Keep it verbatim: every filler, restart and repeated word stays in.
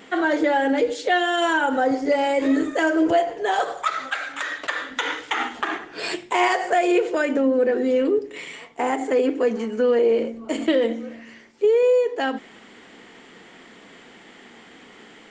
Chama, Jana, e chama, gente do céu, não aguento não. Essa aí foi dura, viu? Essa aí foi de doer. Ih, tá